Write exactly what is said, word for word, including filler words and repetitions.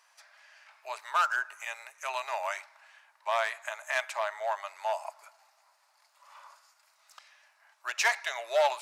was murdered in Illinois by an anti-Mormon mob. Rejecting a wall of